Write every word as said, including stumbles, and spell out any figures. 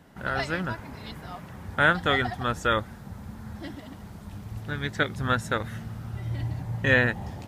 Arizona. You're talking to yourself. I am talking to myself. Let me talk to myself. Yeah.